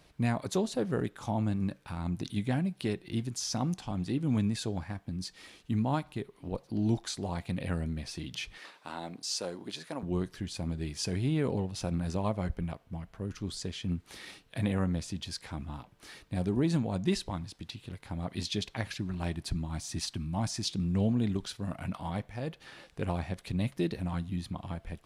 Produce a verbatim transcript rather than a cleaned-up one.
Now, it's also very common um, that you're going to get, even sometimes, even when this all happens, you might get what looks like an error message. Um, so we're just going to work through some of these. So here, all of a sudden, as I've opened up my Pro Tools session, an error message has come up. Now, the reason why this one is particular come up is just actually related to my system. My system normally looks for an iPad that I have connected, and I use my iPad